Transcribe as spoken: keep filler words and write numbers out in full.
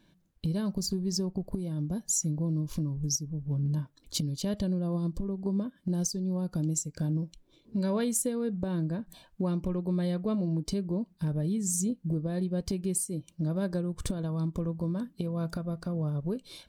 era nkusuubiza okukuyamba singa onoofuna obuzibu bwonna. Kino kyatanula Wampologoma n'asonyiwa akamese kano. Nga wayiseewo ebbanga, Wampologoma yagwa mu mutego abayizzi gwe baali bategese nga baagala okutwala Wampologoma ewa kabaka waabwe